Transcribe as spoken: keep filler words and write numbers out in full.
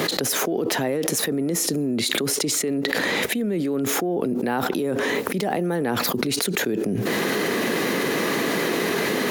Das Vorurteil, dass Feministinnen nicht lustig sind, vier Millionen vor und nach ihr wieder einmal nachdrücklich zu töten.